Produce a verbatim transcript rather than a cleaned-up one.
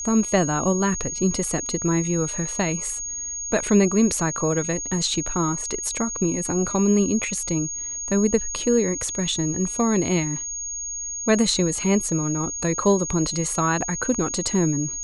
thumb feather or lappet intercepted my view of her face, but from the glimpse I caught of it as she passed, it struck me as uncommonly interesting, though with a peculiar expression and foreign air. Whether she was handsome or not, though called upon to decide, I could not determine.